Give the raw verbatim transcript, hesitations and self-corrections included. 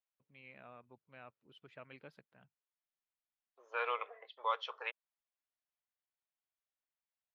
अपनी अ, बुक में आप उसको शामिल कर सकते हैं। ज़रूर भाई, बहुत शुक्रिया।